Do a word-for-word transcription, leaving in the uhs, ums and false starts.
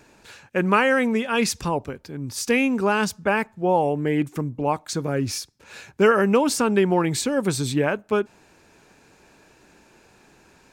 admiring the ice pulpit and stained glass back wall made from blocks of ice. There are no Sunday morning services yet, but